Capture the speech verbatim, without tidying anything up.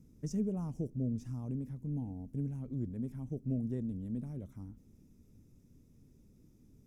ไม่ใช่เวลาหกโมงเช้าได้ไหมคะคุณหมอเป็นเวลาอื่นได้ไหมคะหกโมงเย็นอย่างนี้ไม่ได้เหรอคะ